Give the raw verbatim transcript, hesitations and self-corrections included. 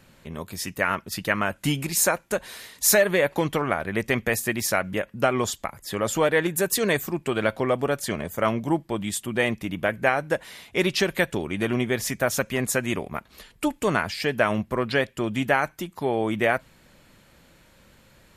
che si, ta- si chiama Tigrisat, serve a controllare le tempeste di sabbia dallo spazio. La sua realizzazione è frutto della collaborazione fra un gruppo di studenti di Baghdad e ricercatori dell'Università Sapienza di Roma. Tutto nasce da un progetto didattico ideato